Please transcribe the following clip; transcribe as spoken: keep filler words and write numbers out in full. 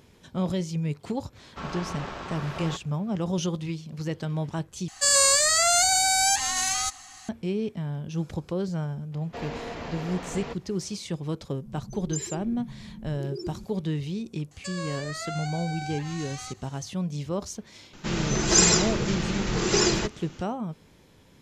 Un résumé court de cet engagement. Alors aujourd'hui, vous êtes un membre actif et euh, je vous propose euh, donc de vous écouter aussi sur votre parcours de femme, euh, parcours de vie et puis euh, ce moment où il y a eu euh, séparation, divorce et ce moment où vous faites le pas